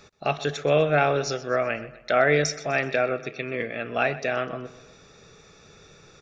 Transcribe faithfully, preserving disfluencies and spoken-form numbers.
After twelve hours of rowing, Darius climbed out of the canoe and lied down on the